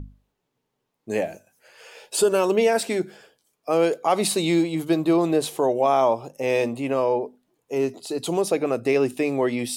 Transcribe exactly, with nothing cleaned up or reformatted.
Yeah. So now let me ask you, uh, obviously you, you've been doing this for a while, and, you know, it's, it's almost like on a daily thing where you